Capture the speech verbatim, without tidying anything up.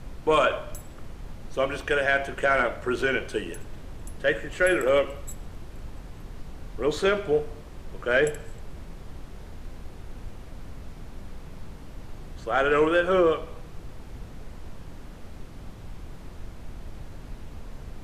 But, so I'm just going to have to kind of present it to you. Take your trailer hook, real simple, okay? Slide it over that hook.